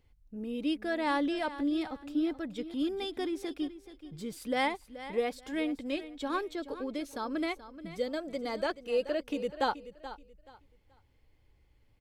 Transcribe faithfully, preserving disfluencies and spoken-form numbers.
मेरी घरैआह्‌ली अपनियें अक्खियें पर जकीन नेईं करी सकी जिसलै रैस्टोरैंट ने चानचक्क उ'दे सामनै जनमदिनै दा केक रक्खी दित्ता।